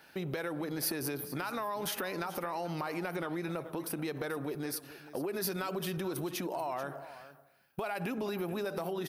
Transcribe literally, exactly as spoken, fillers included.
Be better witnesses. It's not in our own strength, not in our own might. You're not going to read enough books to be a better witness. A witness is not what you do, it's what you are. But I do believe if we let the Holy